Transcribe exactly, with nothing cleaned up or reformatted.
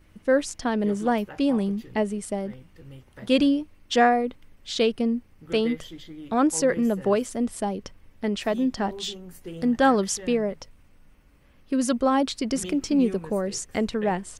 first time in his life feeling, as he said, giddy, jarred, shaken, faint, uncertain of voice and sight, and tread and touch, and dull of spirit. He was obliged to discontinue the course and to rest.